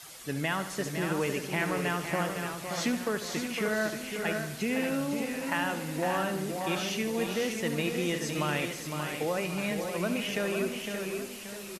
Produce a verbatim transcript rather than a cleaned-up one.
The mount system, the way the camera mounts on, super secure. I do have one issue with this, and maybe it's my boy hands, but let me show you.